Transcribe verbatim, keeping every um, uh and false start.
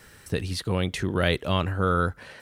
that he's going to write on her